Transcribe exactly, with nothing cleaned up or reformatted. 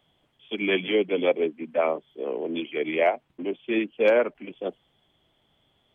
sur les lieux de leur résidence euh, au Nigeria. Le C I C R, plus